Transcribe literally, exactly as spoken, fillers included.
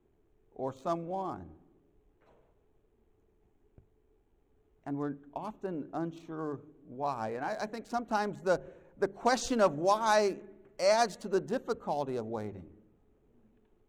or someone. And we're often unsure why. And I, I think sometimes the, the question of why adds to the difficulty of waiting.